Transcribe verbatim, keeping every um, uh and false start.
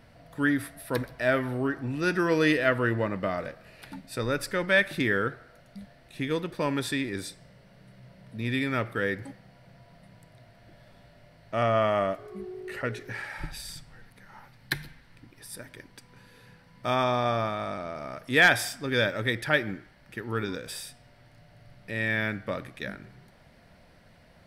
grief from every, literally everyone about it. So let's go back here. Kegel Diplomacy is needing an upgrade. Uh, swear to God. Give me a second. Uh, yes, look at that. Okay, Titan, get rid of this. And bug again.